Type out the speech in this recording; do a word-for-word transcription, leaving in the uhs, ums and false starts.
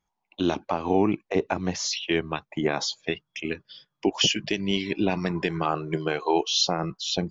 La parole est à Monsieur Matthias Fekl, pour soutenir l'amendement numéro cent cinquante-trois.